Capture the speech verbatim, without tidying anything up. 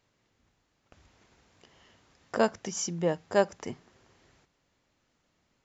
как ты себя как ты